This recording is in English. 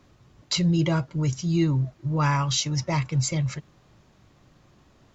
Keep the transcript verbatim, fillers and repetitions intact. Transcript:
to meet up with you while she was back in San Francisco.